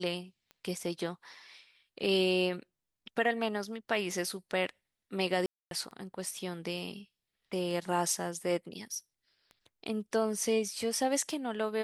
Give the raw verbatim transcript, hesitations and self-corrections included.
qué sé yo. Eh, pero al menos mi país es súper mega diverso en cuestión de, de razas, de etnias. Entonces, yo sabes que no lo veo